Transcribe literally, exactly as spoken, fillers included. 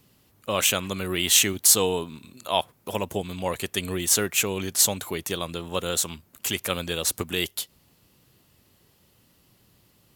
ökända med reshoots och ja, hålla på med marketing research och lite sånt skit gällande vad det är som klickar med deras publik.